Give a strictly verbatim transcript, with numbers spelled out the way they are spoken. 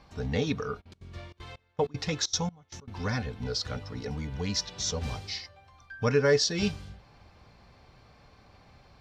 the neighbor. But we take so much for granted in this country, and we waste so much. What did I see?